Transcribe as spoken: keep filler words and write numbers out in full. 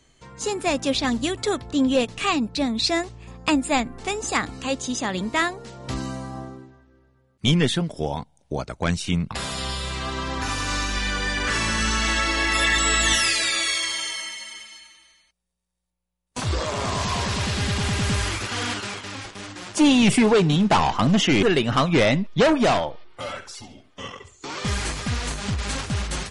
现在就上 YouTube 订阅看正声，按赞分享，开启小铃铛。您的生活，我的关心。继续为您导航的是领航员悠悠。